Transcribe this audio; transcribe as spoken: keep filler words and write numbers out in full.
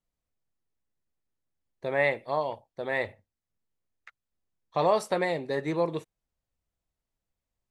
تمام، اه تمام. خلاص تمام، ده دي برضو.